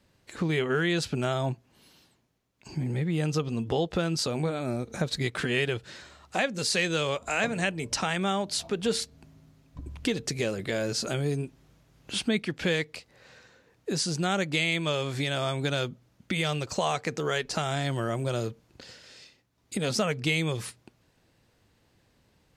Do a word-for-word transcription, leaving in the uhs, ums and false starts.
Julio Urias, but now, I mean, maybe he ends up in the bullpen, so I'm going to have to get creative. I have to say, though, I haven't had any timeouts, but just get it together, guys. I mean, just make your pick. This is not a game of, you know, I'm going to be on the clock at the right time, or I'm going to, you know, it's not a game of